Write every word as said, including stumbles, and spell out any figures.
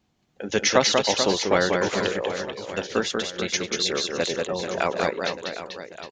The Trust also acquired over the first nature reserve that it owned outright.